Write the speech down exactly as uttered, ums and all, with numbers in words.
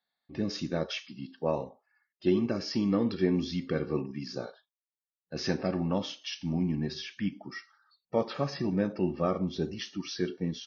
intensidade espiritual que ainda assim não devemos hipervalorizar. Assentar o nosso testemunho nesses picos pode facilmente levar-nos a distorcer quem